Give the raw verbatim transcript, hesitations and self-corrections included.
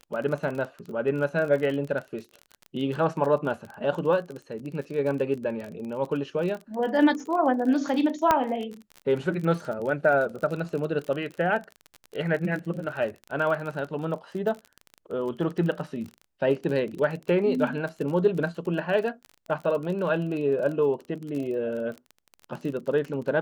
وبعدين مثلا نفذ وبعدين مثلا راجع اللي انت نفذته يجي خمس مرات مثلا، هياخد وقت بس هيديك نتيجه جامده جدا. يعني ان هو كل شويه هو ده مدفوع ولا النسخه دي مدفوعه ولا ايه؟ هي مش فكره نسخه، هو انت بتاخد نفس الموديل الطبيعي بتاعك. احنا اتنين هنطلب منه حاجه، انا واحد مثلا هيطلب منه قصيده، قلت له اكتب لي قصيده فهيكتبها لي. واحد تاني راح لنفس الموديل بنفس كل حاجه، راح طلب منه قال لي قال له اكتب لي قصيده طريقه المتنبي